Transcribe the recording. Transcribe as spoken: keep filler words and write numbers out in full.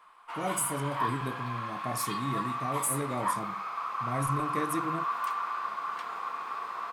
Claro que fazer uma corrida com uma parceria ali e tal é legal, sabe? Mas não quer dizer que eu não